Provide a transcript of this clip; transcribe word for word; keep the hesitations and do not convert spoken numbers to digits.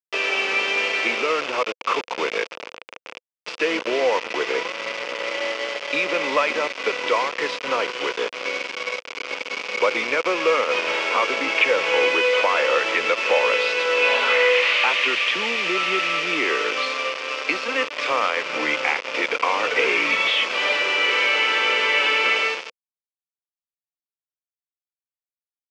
He learned how to cook with it, stay warm with it, even light up the darkest night with it. But he never learned how to be careful with fire in the forest. After two million years, isn't it time we acted our age?